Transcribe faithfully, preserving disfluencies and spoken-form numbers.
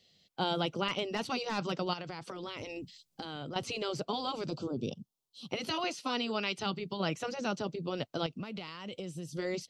uh, like Latin. That's why you have like a lot of Afro-Latin uh, Latinos all over the Caribbean. And it's always funny when I tell people, like, sometimes I'll tell people, like, my dad is this very